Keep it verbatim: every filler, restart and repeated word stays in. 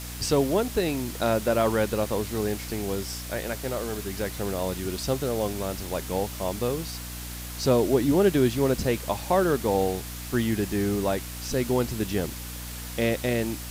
So one thing uh, that I read that I thought was really interesting was, and I cannot remember the exact terminology, but it's something along the lines of like goal combos. So what you want to do is you want to take a harder goal for you to do, like say go into the gym, and, and